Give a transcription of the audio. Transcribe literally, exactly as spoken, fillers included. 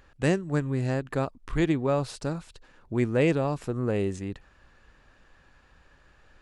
Then, when we had got pretty well stuffed, we laid off and lazied.